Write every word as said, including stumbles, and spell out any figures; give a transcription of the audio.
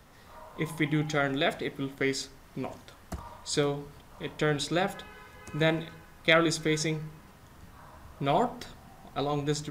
If we do turn left, it will face north. So it turns left, then Carol is facing north along this